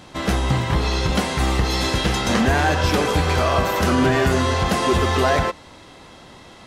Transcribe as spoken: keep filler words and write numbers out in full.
And I drove the car for the man with the black